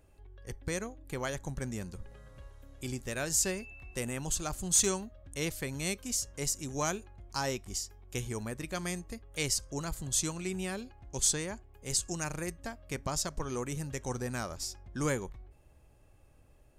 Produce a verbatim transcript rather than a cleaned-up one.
Espero que vayas comprendiendo. Y literal C, tenemos la función f en x es igual a x, que geométricamente es una función lineal, o sea, es una recta que pasa por el origen de coordenadas. Luego,